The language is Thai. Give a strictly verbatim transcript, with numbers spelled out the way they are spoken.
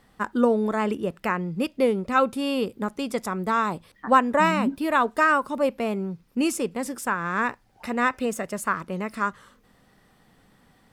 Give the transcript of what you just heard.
ลงรายละเอียดกันนิดนึงเท่าที่น็อตตี้จะจำได้วันแรกที่เราก้าวเข้าไปเป็นนิสิตนักศึกษาคณะเภสัชศาสตร์เนี่ยนะคะ